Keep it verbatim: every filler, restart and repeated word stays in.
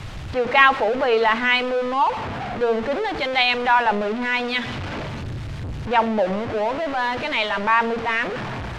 Chiều cao phủ bì là hai mươi mốt, đường kính ở trên đây em đo là mười hai nha. Vòng bụng của cái cái này là ba mươi tám.